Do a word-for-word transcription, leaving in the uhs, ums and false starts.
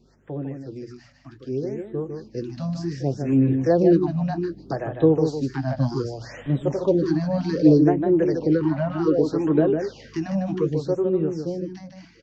pone eso, dice, porque eso entonces es administrar una vacuna para todos y para todas. Nosotros cuando tenemos la imagen de la escuela rural, la educación rural, tenemos un profesor universitario